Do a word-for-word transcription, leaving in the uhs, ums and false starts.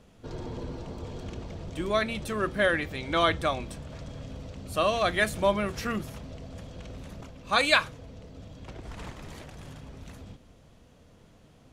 Do I need to repair anything? No, I don't. So, I guess moment of truth. Hiya!